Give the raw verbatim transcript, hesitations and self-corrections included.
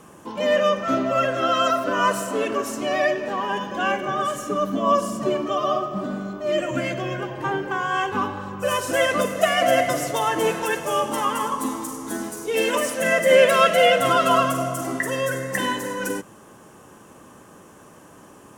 Quiero que vuelvas y lo sienta eterna su voz y voz, y luego lo calmalo, placendo per i suoni coi comà, io sveglio di nuovo.